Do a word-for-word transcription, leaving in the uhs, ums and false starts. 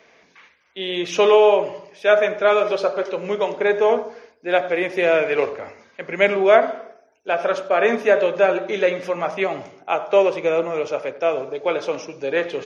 y solo se ha centrado en dos aspectos muy concretos de la experiencia de Lorca. En primer lugar, la transparencia total y la información a todos y cada uno de los afectados de cuáles son sus derechos